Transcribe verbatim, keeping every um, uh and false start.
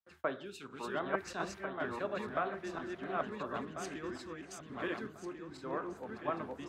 user programming access by your valid programming skills, so it's better put in the door of one of these